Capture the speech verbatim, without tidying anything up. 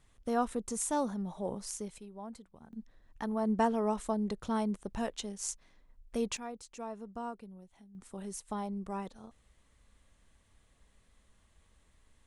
They offered to sell him a horse if he wanted one, and when Bellerophon declined the purchase, they tried to drive a bargain with him for his fine bridle.